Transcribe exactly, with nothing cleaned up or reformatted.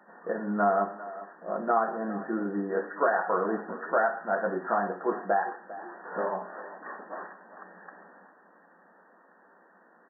and uh, uh, not into the uh, scrap, or at least the scrap's not going to be trying to push back. So.